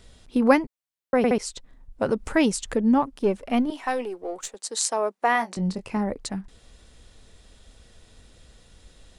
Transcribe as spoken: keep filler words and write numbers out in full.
He went to the priest, but the priest could not give any holy water to so abandoned a character.